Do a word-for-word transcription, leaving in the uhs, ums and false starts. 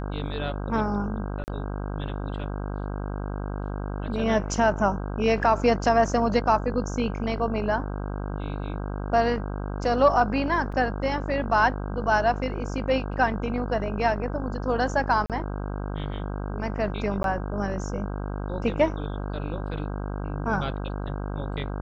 ये मेरा आपका हाँ। था तो मैंने पूछा। अच्छा नहीं, मैं अच्छा था। ये काफी अच्छा, वैसे मुझे काफी कुछ सीखने को मिला। जी जी। पर चलो अभी ना करते हैं फिर बात दोबारा, फिर इसी पे ही कंटिन्यू करेंगे आगे। तो मुझे थोड़ा सा काम है, हम्म हम्म, मैं करती ठीक हूँ है। बात तुम्हारे से। ओके ठीक है। बिल्कुल कर लो फिर, हाँ। बात करते हैं। ओके।